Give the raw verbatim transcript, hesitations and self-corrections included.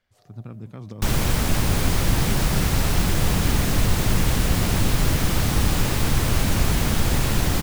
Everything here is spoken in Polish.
Tak naprawdę każda osoba...